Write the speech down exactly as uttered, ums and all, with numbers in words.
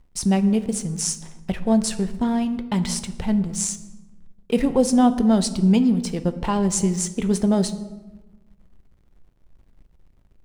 his magnificence at once refined and stupendous. If it was not the most diminutive of palaces, it was the most